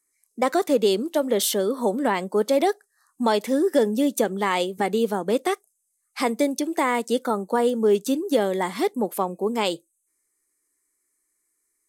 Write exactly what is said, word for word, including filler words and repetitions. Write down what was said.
Đã có thời điểm trong lịch sử hỗn loạn của trái đất, mọi thứ gần như chậm lại và đi vào bế tắc. Hành tinh chúng ta chỉ còn quay mười chín giờ là hết một vòng của ngày.